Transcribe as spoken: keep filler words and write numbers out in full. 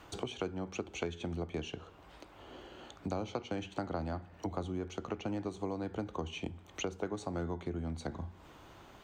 bezpośrednio przed przejściem dla pieszych. Dalsza część nagrania ukazuje przekroczenie dozwolonej prędkości przez tego samego kierującego.